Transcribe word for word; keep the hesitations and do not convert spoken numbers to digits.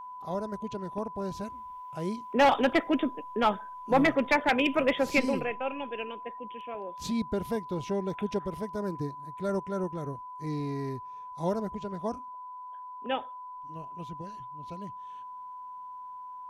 ¿Ahora me escucha mejor? ¿Puede ser? ¿Ahí? No, no te escucho, no. Vos me escuchás a mí porque yo siento sí. un retorno, pero no te escucho yo a vos. Sí, perfecto, yo lo escucho perfectamente. Claro, claro, claro. Eh, ¿Ahora me escucha mejor? No. No, no se puede, no sale.